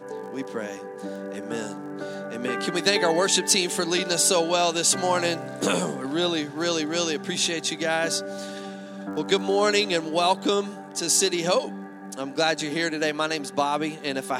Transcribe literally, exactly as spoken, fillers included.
We pray. Amen. Amen. Can we thank our worship team for leading us so well this morning? We really, really, really appreciate you guys. Well, good morning and welcome to City Hope. I'm glad you're here today. My name's Bobby, and if I